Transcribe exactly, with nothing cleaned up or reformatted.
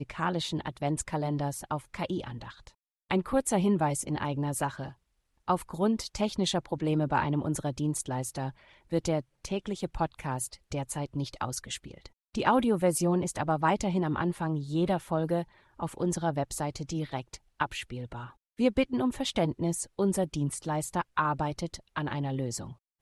musikalischen Adventskalenders auf K I-Andacht. Ein kurzer Hinweis in eigener Sache. Aufgrund technischer Probleme bei einem unserer Dienstleister wird der tägliche Podcast derzeit nicht ausgespielt. Die Audioversion ist aber weiterhin am Anfang jeder Folge auf unserer Webseite direkt abspielbar. Wir bitten um Verständnis, unser Dienstleister arbeitet an einer Lösung.